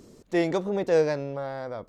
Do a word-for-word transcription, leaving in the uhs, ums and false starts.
จีนก็เพิ่งไปเจอกันมาแบบ